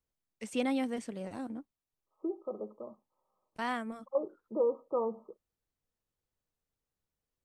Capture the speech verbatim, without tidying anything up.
Cien años de soledad, ¿o no? Sí, correcto. Vamos. Hay de estos